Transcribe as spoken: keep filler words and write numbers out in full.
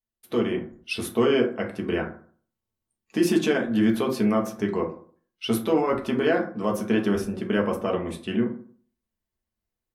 Истории. шестое октября. тысяча девятьсот семнадцатый год. шестого октября, двадцать третьего сентября по старому стилю.